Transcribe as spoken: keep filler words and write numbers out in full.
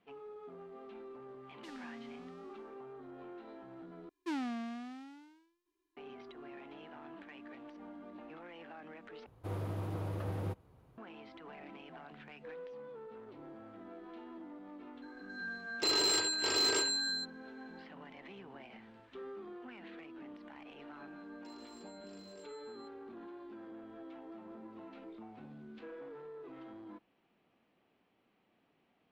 Enterprising. I used to wear an Avon fragrance. Your Avon represents ways to wear an Avon fragrance. So whatever you wear, wear fragrance by Avon.